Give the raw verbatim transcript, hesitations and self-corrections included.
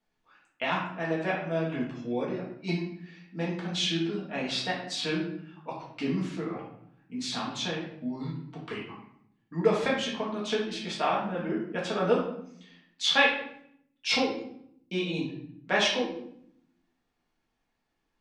er at lade være med at løbe hurtigere ind, men princippet er i stand til at kunne gennemføre en samtale uden problemer. Nu er der fem sekunder til, I skal starte med at løbe. Jeg tæller ned. tre, to, en. Værsgo.